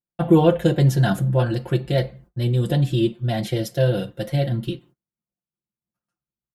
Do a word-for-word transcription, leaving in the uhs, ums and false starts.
พอตโรดเคยเป็นสนามฟุตบอลและคริกเก็ตในนิวตันฮีท แมนเชสเตอร์ ประเทศอังกฤษ